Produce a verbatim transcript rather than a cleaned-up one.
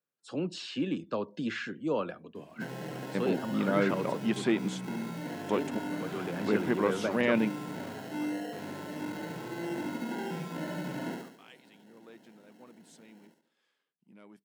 从奇里到地市又要两个多小时，所以他们很少走。我就联系了一位外教。